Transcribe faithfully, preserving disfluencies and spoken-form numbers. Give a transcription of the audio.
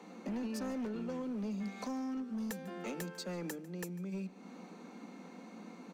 Anytime you're lonely, call me. Anytime you need me.